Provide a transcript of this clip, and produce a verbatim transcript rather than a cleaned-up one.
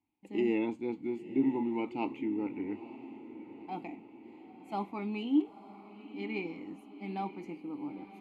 Yeah, that's, that's, that's them gonna be my top two right there. Okay. So for me, it is, in no particular order.